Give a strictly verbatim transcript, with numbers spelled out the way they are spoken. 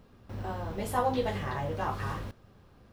เอ่อไม่ทราบว่ามีปัญหาอะไรหรือเปล่าคะ